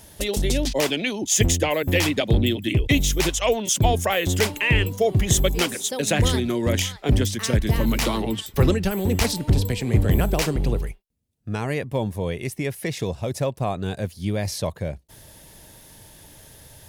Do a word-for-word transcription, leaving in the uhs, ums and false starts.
Meal deal or the new six dollar Daily Double Meal Deal. Each with its own small fries, drink, and four-piece McNuggets. So There's actually no rush. I'm just excited for McDonald's. For a limited time only, prices and participation may vary. Not valid for McDelivery. Marriott Bonvoy is the official hotel partner of U S Soccer.